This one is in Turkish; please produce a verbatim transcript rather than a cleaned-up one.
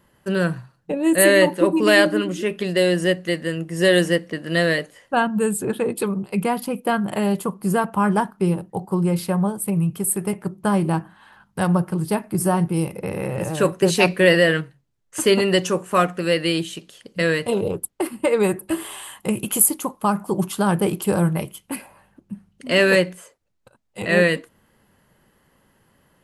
Değil. Evet, senin Evet, okul okul hayatını bu deneyimlerin. şekilde özetledin. Güzel özetledin, evet. Ben de Zühreciğim, gerçekten e, çok güzel parlak bir okul yaşamı. Seninkisi de gıptayla e, bakılacak güzel bir e, Çok dönem. teşekkür ederim. Senin de çok farklı ve değişik. Evet. Evet, evet. E, İkisi çok farklı uçlarda iki örnek. Değil mi? Evet. Evet. Evet.